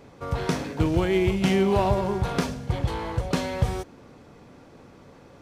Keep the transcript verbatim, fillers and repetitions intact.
the way you walk.